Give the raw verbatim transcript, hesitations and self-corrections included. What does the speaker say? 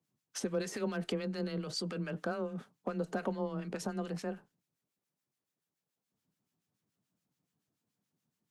Se parece como al que venden en los supermercados cuando está como empezando a crecer.